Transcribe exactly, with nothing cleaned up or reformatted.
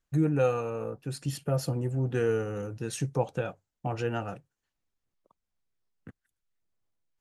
régule euh, tout ce qui se passe au niveau de, des supporters en général.